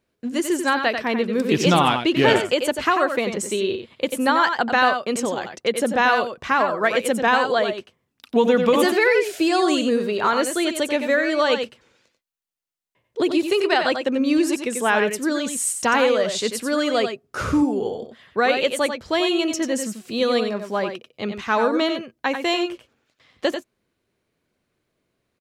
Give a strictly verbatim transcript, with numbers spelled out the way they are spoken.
this is not that kind of movie. It's, it's not. Because yeah. it's a power fantasy. It's not about intellect. It's about power, right? It's about, like... Well, they're both... It's a very feely movie. Honestly, it's like a very, like... Like, you think about, like, the music is loud. It's really stylish. It's really, like, cool, right? It's, like, playing into this feeling of, like, empowerment, I think. That's